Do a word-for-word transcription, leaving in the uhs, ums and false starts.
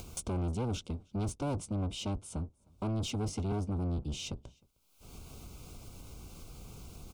стороны девушки, не стоит с ним общаться, он ничего серьезного не ищет.